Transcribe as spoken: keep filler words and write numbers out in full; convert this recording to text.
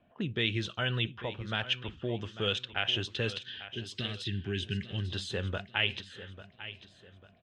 be his only proper match before the first Ashes Test that starts in Brisbane on December eighth.